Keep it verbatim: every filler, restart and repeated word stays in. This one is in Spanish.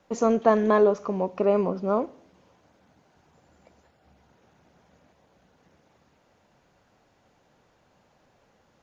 son tan malos como creemos, ¿no?